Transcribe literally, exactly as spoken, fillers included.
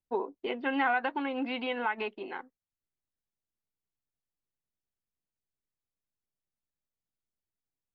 ও, এর জন্য আলাদা কোনো ইনগ্রিডিয়েন্ট লাগে কিনা?